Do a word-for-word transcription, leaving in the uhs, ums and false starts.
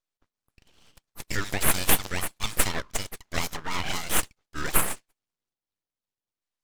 The conversation was interrupted by the warehouse boss.